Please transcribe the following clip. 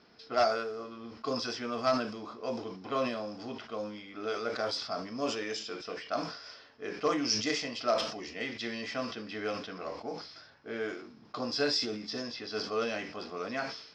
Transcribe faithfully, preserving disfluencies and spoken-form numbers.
koncesjonowany był obrót bronią, wódką i le lekarstwami, może jeszcze coś tam, to już dziesięć lat później, w dziewięćdziesiątym dziewiątym roku, koncesje, licencje, zezwolenia i pozwolenia